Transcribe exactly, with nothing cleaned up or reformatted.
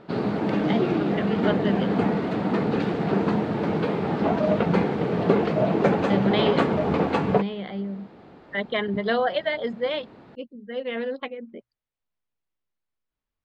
ايوه بحب الفترة دي. الاغنية الاغنية ايوه. فكان اللي هو ايه ده، ازاي ازاي بيعملوا الحاجات دي.